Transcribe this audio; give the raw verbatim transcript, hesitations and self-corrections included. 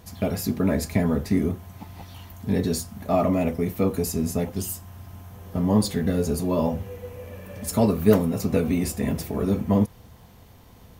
It's got a super nice camera too, and it just automatically focuses like this a Monster does as well. It's called a Villain, that's what that V stands for. The Monster